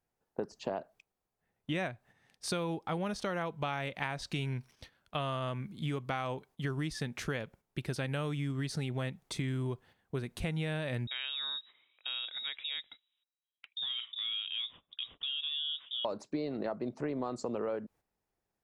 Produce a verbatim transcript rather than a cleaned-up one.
let's chat. Yeah. So I want to start out by asking um, you about your recent trip, because I know you recently went to, was it Kenya and... Oh, it's been, yeah, I've been three months on the road.